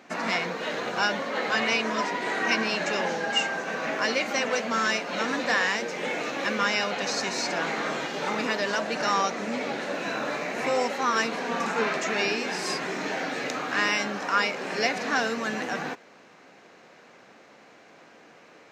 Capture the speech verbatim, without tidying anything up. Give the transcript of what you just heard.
Um, my name was Penny George. I lived there with my mum and dad and my eldest sister, and we had a lovely garden, four or five fruit trees, and I left home when